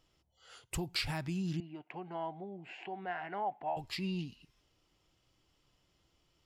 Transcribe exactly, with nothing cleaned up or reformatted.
تو کبیری و تو ناموس، تو معنا پاکی.